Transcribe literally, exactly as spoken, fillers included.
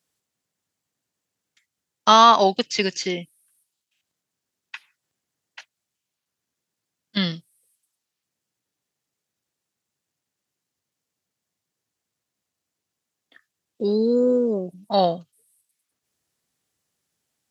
아 어 그치, 그치. 음. 오. 어.